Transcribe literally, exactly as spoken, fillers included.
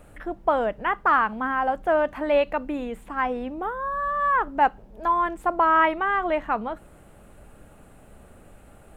คือเปิดหน้าต่างมาแล้วเจอทะเลกระบี่ใสมากแบบนอนสบายมากเลยค่ะเมื่อ